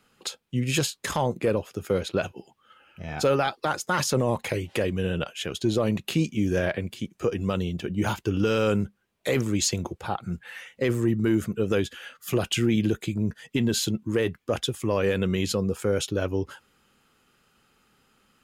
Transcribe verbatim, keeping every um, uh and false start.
You just can't get off the first level. Yeah. So that that's that's an arcade game in a nutshell. It's designed to keep you there and keep putting money into it. You have to learn every single pattern, every movement of those fluttery looking innocent red butterfly enemies on the first level.